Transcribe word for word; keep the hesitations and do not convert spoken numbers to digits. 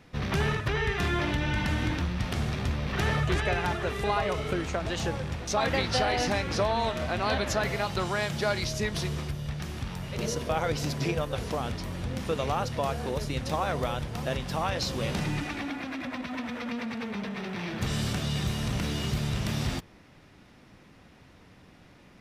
He's going to have to fly on through transition. Sophie Chase hangs on and overtaking up the ramp, Jodie Stimson. Eddie Safaris has been on the front for the last bike course, the entire run, that entire swim.